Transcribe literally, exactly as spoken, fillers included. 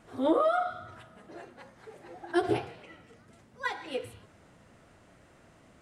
Huh? Okay, let me explain.